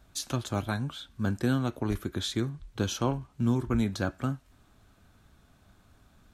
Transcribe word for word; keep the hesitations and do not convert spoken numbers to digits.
Alguns dels barrancs mantenen la qualificació de sòl no urbanitzable.